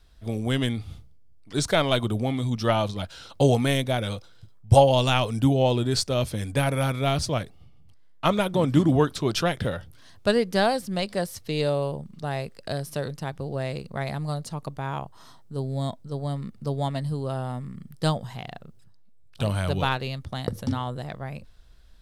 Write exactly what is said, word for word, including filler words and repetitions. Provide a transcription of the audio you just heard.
when women, it's kind of like with a woman who drives like, oh, a man got to ball out and do all of this stuff and da da da da. It's like, I'm not going to do the work to attract her. But it does make us feel like a certain type of way, right? I'm going to talk about the one, the one, the woman who um don't have, don't like, have the what? body implants and all that, right?